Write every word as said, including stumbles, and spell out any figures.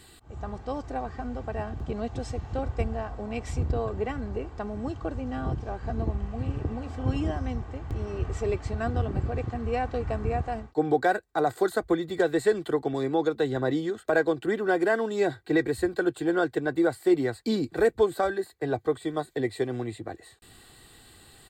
Estamos todos trabajando para que nuestro sector tenga un éxito grande. Estamos muy coordinados, trabajando muy, muy fluidamente y seleccionando a los mejores candidatos y candidatas. Convocar a las fuerzas políticas de centro como demócratas y amarillos para construir una gran unidad que le presente a los chilenos alternativas serias y responsables en las próximas elecciones municipales.